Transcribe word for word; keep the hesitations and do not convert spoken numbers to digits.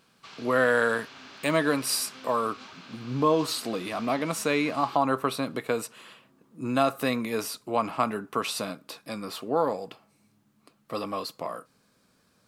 where immigrants are mostly, I'm not going to say one hundred percent because nothing is one hundred percent in this world for the most part.